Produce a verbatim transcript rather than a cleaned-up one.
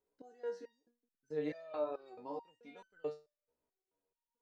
podría decir. Sería más otro estilo, pero